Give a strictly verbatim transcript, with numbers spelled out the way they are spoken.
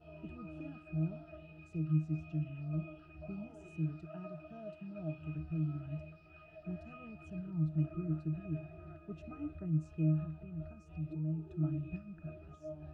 It would therefore, said Missus General, be necessary to add a third more to the payment, whatever its amount may prove to be, which my friends here have been accustomed to make to my bankers.